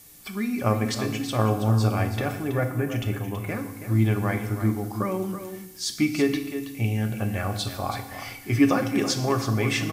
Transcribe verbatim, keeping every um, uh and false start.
Three um, extensions are ones that I definitely recommend you take a look at. Read and Write for Google Chrome, Speakit, and Announceify. If you'd like to get some more information